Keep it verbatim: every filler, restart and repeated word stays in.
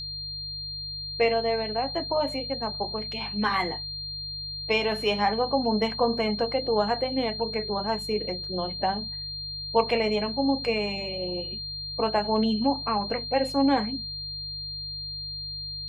Pero de verdad te puedo decir que tampoco es que es mala. Pero si es algo como un descontento que tú vas a tener porque tú vas a decir, "Esto no están, porque le dieron como que protagonismo a otros personajes